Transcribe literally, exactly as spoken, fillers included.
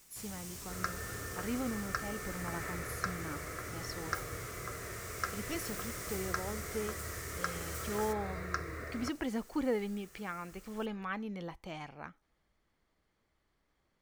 Sì, ma di quando arrivo in un hotel per una vacanzina da sola. Ripenso tutte le volte eh, che ho, che mi sono presa cura delle mie piante, che avevo le mani nella terra.